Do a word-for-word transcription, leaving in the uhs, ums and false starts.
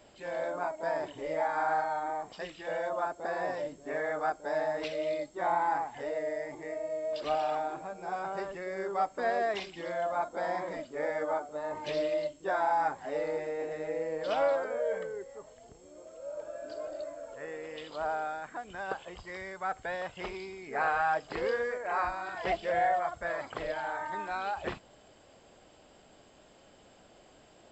Je m'appelle Hia, je m'appelle, je m'appelle Jahe, Wahana, je m'appelle, je m'appelle, je m'appelle Jahe, Wahana, je m'appelle Hia, je, je m'appelle Hia.